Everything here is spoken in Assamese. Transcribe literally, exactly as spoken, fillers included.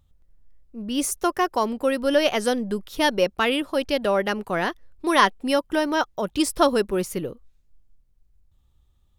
বিছ টকা কম কৰিবলৈ এজন দুখীয়া বেপাৰীৰ সৈতে দৰ দাম কৰা মোৰ আত্মীয়কলৈ মই অতিষ্ঠ হৈ পৰিছিলোঁ।